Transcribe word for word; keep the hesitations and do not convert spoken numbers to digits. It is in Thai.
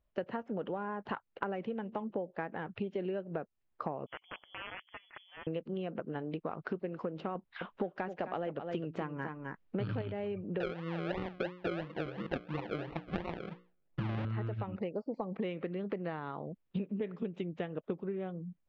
แต่ถ้าสมมติว่าถ้าอะไรที่มันต้องโฟกัสอ่ะพี่จะเลือกแบบขอเงียบๆแบบนั้นดีกว่าคือเป็นคนชอบโฟกัสกับอะไรแบบจริงจังอ่ะไม่ค่อยได้โดนแลกเป็นอย่างอื่นแบบอย่างอื่นถ้าจะฟังเพลงก็คือฟังเพลงเป็นเรื่องเป็นราวเป็นคนจริงจังกับทุกเรื่อง